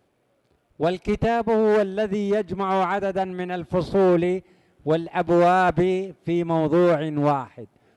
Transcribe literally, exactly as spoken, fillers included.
والكتاب هو الذي يجمع عددا من الفصول والأبواب في موضوع واحد.